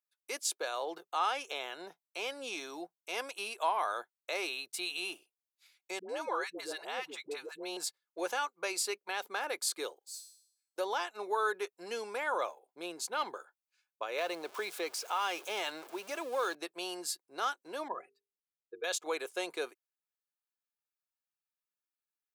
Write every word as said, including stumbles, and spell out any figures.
It's spelled I N N U M E R A T E. Innumerate is an adjective that means without basic mathematics skills. The Latin word numero means number. By adding the prefix in, we get a word that means not numerate. The best way to think of